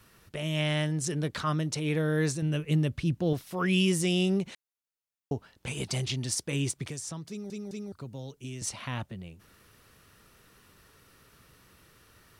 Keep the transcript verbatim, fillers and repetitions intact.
bands and the commentators and the in the people freezing. Oh, pay attention to space because something remarkable is happening.